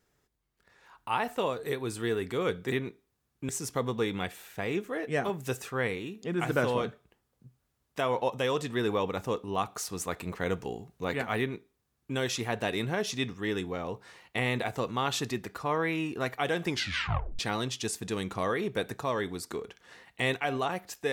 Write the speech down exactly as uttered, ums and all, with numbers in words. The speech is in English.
I thought it was really good. Didn't this is probably my favourite yeah. of the three. It is the I best thought one. They were they all did really well, but I thought Lux was like incredible. Like yeah. I didn't know she had that in her. She did really well, and I thought Marsha did the choreo. Like I don't think she challenged just for doing choreo, but the choreo was good, and I liked that.